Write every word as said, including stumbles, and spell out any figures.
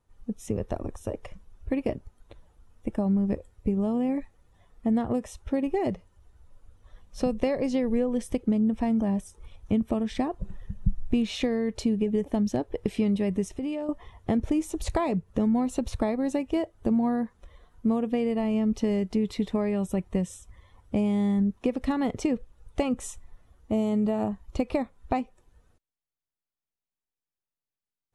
Let's see what that looks like. Pretty good. I think I'll move it below there. And that looks pretty good. So there is your realistic magnifying glass in Photoshop. Be sure to give it a thumbs up if you enjoyed this video, and please subscribe. The more subscribers I get, the more motivated I am to do tutorials like this. And give a comment too. Thanks, and uh, take care. Bye.